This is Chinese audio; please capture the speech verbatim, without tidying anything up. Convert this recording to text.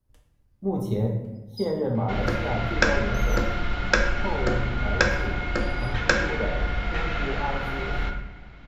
目前，现任马来西亚最高元首后来自港督的东布阿兹